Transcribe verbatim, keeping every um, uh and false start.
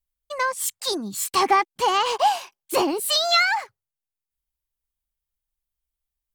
指揮に従って前進よ。